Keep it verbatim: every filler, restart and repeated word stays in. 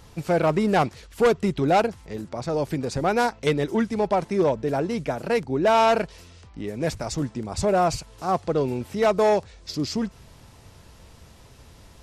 Ferradina fue titular el pasado fin de semana en el último partido de la liga regular y en estas últimas horas ha pronunciado sus últimos